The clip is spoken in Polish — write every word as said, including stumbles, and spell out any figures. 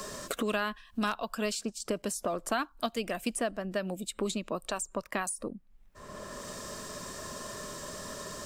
która ma określić typy stolca. O tej grafice będę mówić później podczas podcastu.